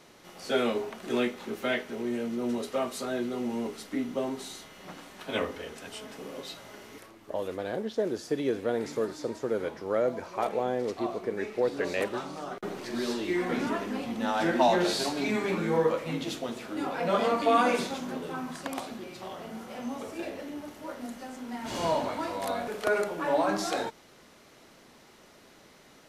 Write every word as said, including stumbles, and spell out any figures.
So, you like the fact that we have no more stop signs, no more speed bumps? I never pay attention to those. Alderman, I understand the city is running sort of some sort of a drug hotline where people can report their neighbors. It's really crazy. Now I apologize. I don't mean your but he just went through. No, no, no, fine. Oh my God! Hypothetical nonsense.